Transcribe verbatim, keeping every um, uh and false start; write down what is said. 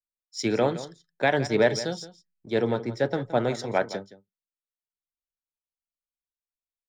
cigrons, carns diverses i aromatitzat amb fenoll salvatge.